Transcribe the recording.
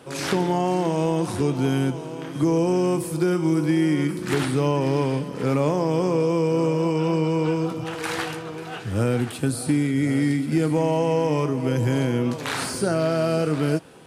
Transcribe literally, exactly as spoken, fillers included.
شما خودت گفته بودی به ظاهرات هر کسی یه بار بهم سر به